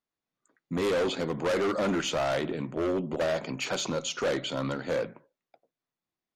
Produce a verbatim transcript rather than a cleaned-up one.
Males have a brighter underside and bold black and chestnut stripes on their head.